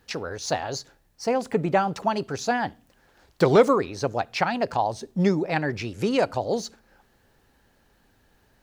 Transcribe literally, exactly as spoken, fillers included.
Manufacturer says sales could be down twenty percent. Deliveries of what China calls new energy vehicles